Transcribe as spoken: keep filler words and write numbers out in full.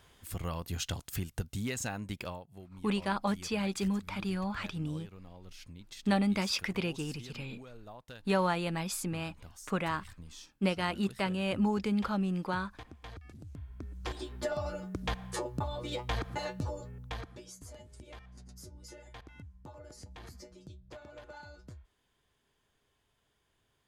우리가 어찌 알지 못하리요 하리니 너는 다시 그들에게 이르기를 여호와의 말씀에 보라 내가 이 땅의 모든 거민과